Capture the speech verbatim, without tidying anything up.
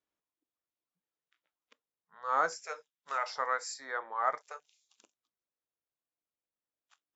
настя наша россия марта